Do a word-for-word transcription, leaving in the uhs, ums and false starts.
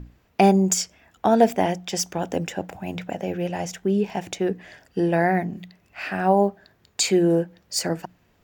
And all of that just brought them to a point where they realized we have to learn how to survive.